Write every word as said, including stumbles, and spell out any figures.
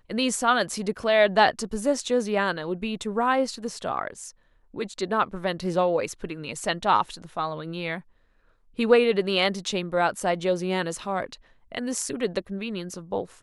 In these sonnets he declared that to possess Josiana would be to rise to the stars, which did not prevent his always putting the ascent off to the following year. He waited in the antechamber outside Josiana's heart, and this suited the convenience of both.